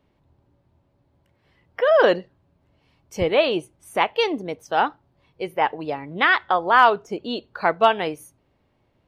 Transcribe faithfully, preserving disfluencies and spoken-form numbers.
Good. Today's second mitzvah is that we are not allowed to eat karbanos